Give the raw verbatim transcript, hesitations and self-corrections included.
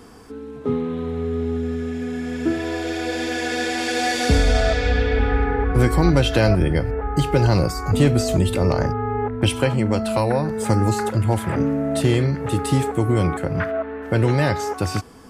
Willkommen bei Sternwege. Ich bin Hannes und hier bist du nicht allein. Wir sprechen über Trauer, Verlust und Hoffnung. Themen, die tief berühren können. Wenn du merkst, dass es